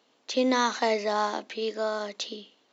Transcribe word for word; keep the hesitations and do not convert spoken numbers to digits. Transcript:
天南海北皮革体。